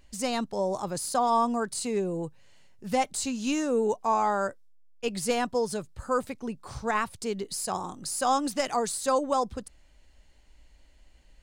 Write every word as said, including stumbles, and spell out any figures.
example of a song or two that to you are examples of perfectly crafted songs, songs that are so well put